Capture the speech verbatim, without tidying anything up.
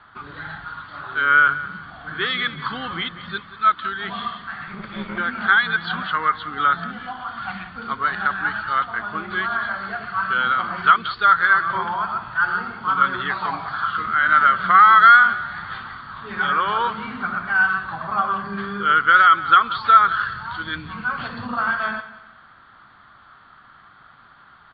Äh, wegen Covid sind natürlich wieder keine Zuschauer zugelassen, aber ich habe mich gerade erkundigt, wer am Samstag herkommt, und dann hier kommt schon einer der Fahrer. Hallo, ich werde am Samstag zu den